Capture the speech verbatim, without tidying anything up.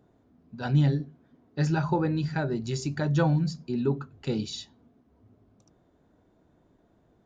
Danielle es la joven hija de Jessica Jones y Luke Cage.